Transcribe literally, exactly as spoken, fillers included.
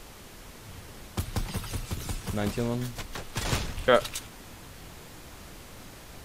nineteen one. Yeah.